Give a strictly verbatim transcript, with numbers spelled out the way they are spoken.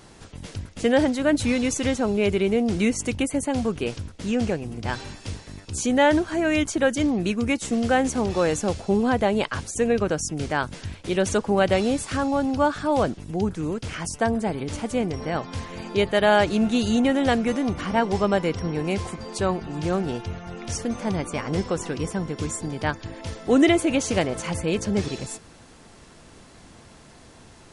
지난 한 주간 주요 뉴스를 정리해드리는 뉴스 듣기 세상보기 이은경입니다. 지난 화요일 치러진 미국의 중간선거에서 공화당이 압승을 거뒀습니다. 이로써 공화당이 상원과 하원 모두 다수당 자리를 차지했는데요. 이에 따라 임기 이 년을 남겨둔 바락 오바마 대통령의 국정 운영이 순탄하지 않을 것으로 예상되고 있습니다. 오늘의 세계 시간에 자세히 전해드리겠습니다.